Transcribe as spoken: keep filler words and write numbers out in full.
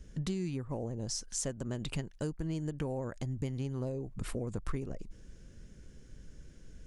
"Do, your holiness," said the mendicant, opening the door and bending low before the prelate.